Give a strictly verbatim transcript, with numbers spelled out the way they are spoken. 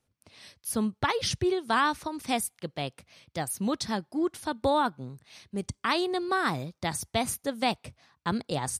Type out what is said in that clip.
Zum Beispiel war vom Festgebäck das Mutter gut verborgen, mit einem Mal das Beste weg am ersten